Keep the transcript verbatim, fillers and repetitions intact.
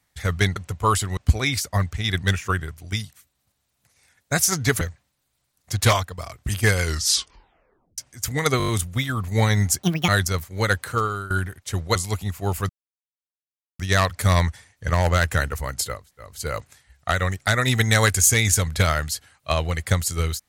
have been the person with placed on paid administrative leave. That's a different to talk about because it's one of those weird ones in regards of what occurred to what was looking for for the outcome and all that kind of fun stuff. stuff. So I don't I don't even know what to say sometimes uh, when it comes to those